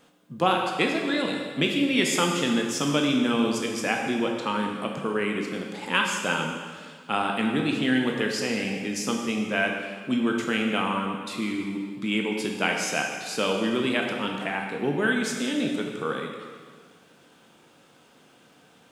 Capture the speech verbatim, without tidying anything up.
But is it really? Making the assumption that somebody knows exactly what time a parade is going to pass them uh, and really hearing what they're saying is something that we were trained on to be able to dissect. So we really have to unpack it. Well, where are you standing for the parade?